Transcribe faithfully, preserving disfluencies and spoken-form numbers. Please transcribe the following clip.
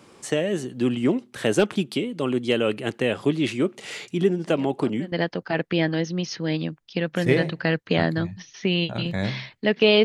de Lyon, très impliqué dans le dialogue interreligieux. Il est notamment connu. Aprender a tocar piano es mi sueño. Quiero aprender ¿Sí? a tocar piano. Okay. Sí. Okay. Lo que